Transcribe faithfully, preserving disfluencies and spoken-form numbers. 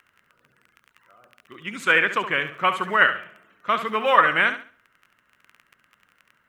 You can say it, it's okay. Comes from where? Comes from the Lord, amen?